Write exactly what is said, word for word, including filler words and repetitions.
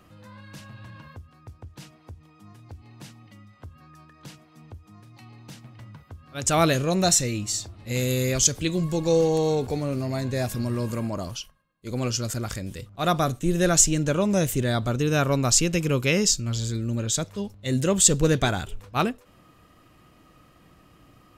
A ver, chavales, ronda seis. Eh, os explico un poco cómo normalmente hacemos los drops morados y cómo lo suele hacer la gente. Ahora, a partir de la siguiente ronda, es decir, a partir de la ronda siete creo que es, no sé si es el número exacto, el drop se puede parar, ¿vale?